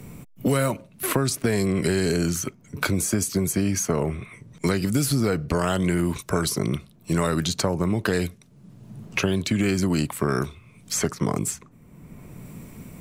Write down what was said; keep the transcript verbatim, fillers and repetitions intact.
Well, first thing is consistency. So, like, if this was a brand new person, you know, I would just tell them, okay, train two days a week for six months.